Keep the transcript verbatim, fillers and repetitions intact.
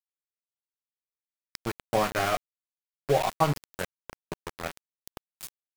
we find out what a hunter